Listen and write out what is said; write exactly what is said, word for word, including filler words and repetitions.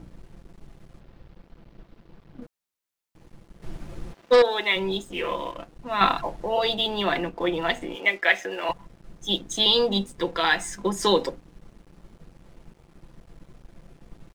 そうなんですよ。まあ、思い出には残りますね。なんかその、ち遅延率とかすごそうと